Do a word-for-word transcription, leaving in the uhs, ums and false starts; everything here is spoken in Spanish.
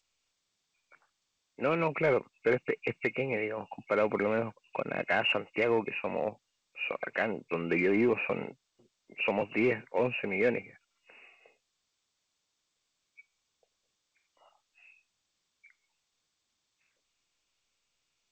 No, no, claro, pero es, pe- es pequeña, digamos, comparado por lo menos con acá Santiago, que somos, so- acá en donde yo vivo son, somos diez once millones ya.